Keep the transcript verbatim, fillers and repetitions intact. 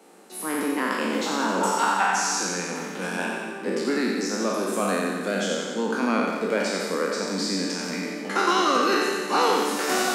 finding that inner child. Absolutely. It's really, it's a lovely, funny adventure. We'll come out the better for it, having seen it, I think. Come on, let's both!